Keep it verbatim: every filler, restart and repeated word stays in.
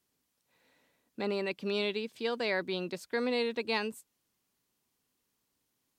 Many in the community feel they are being discriminated against